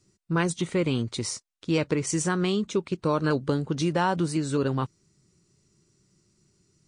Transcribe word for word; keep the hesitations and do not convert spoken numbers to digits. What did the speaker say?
mais diferentes, que é precisamente o que torna o banco de dados I S O R A uma